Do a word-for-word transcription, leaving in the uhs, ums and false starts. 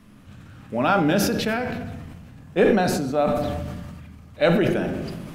When I miss a check, it messes up everything.